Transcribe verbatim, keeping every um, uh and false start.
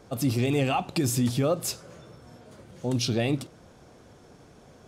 Hat sich René Rapp gesichert. Und Schrenk